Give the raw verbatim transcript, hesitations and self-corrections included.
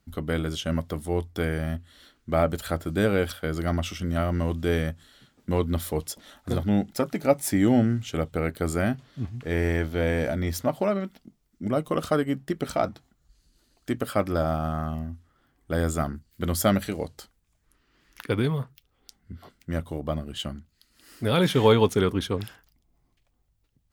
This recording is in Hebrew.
מקבל איזה שהם הטבות בתחילת הדרך, זה גם משהו שנהיה מאוד, מאוד נפוץ. אז אנחנו קצת לקראת סיום של הפרק הזה, ואני אשמח אולי, אולי כל אחד יגיד טיפ אחד, טיפ אחד ל... ליזם, בנושא המחירות. קדימה. מי הקורבן הראשון? נראה לי שרועי רוצה להיות ראשון.